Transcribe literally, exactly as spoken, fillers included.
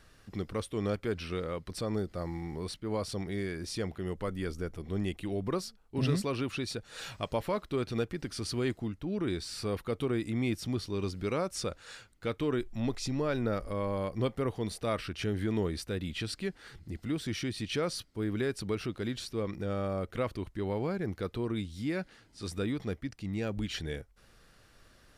простой, но опять же, пацаны там с пивасом и семками у подъезда, это, ну, некий образ уже mm-hmm. сложившийся, а по факту это напиток со своей культурой, с, в которой имеет смысл разбираться, который максимально, э, ну, во-первых, он старше, чем вино исторически, и плюс еще сейчас появляется большое количество э, крафтовых пивоварен, которые создают напитки необычные.